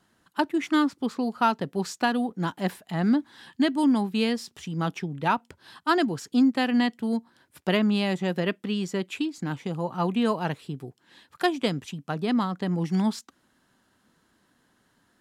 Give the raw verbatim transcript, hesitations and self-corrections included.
Ať už nás posloucháte po staru na F M nebo nově z přijímačů D A B, anebo z internetu, v premiéře, v repríze či z našeho audioarchivu. V každém případě máte možnost